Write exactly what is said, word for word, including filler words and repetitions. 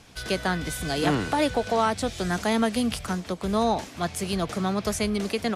聞けたんですが、やっぱりここはちょっと中山元気監督の、まあ、次の熊本戦に向けての